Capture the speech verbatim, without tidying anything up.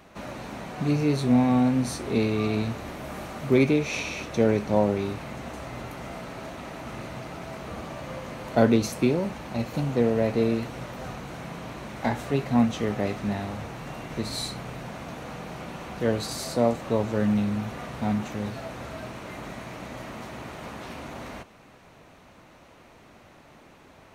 This is once a British territory. Are they still? I think they're already a free country right now. This they're a self-governing country.